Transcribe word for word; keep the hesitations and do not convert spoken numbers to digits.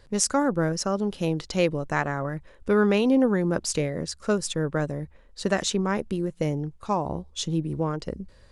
Miss Scarborough seldom came to table at that hour, but remained in a room upstairs, close to her brother, so that she might be within call should he be wanted.